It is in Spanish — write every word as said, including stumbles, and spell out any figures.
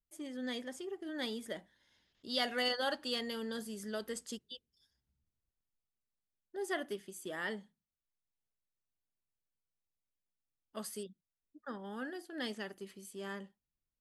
Sí, es una isla, sí, creo que es una isla. Y alrededor tiene unos islotes chiquitos. No es artificial, ¿o sí? No, no es una isla artificial.